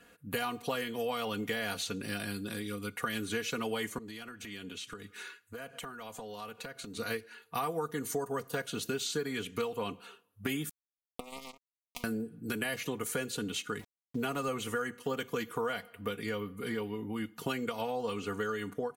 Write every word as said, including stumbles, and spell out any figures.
downplaying oil and gas and, and, and you know, the transition away from the energy industry. That turned off a lot of Texans. I, I work in Fort Worth, Texas. This city is built on beef and the national defense industry. None of those are very politically correct, but you know, you know, we cling to all those are very important.